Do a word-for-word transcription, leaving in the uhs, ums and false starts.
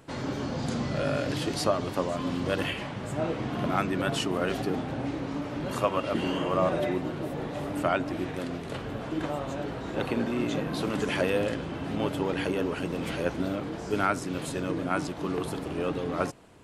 آه شيء صعب طبعا. امبارح كان عندي ماتش وعرفت الخبر قبل المباراه على طول، انفعلت جدا، لكن دي سنه الحياه. الموت هو الحقيقه الوحيده اللي في حياتنا. بنعزي نفسنا وبنعزي كل اسره الرياضه وبنعزي